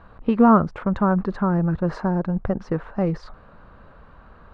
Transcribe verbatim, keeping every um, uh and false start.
He glanced from time to time at her sad and pensive face.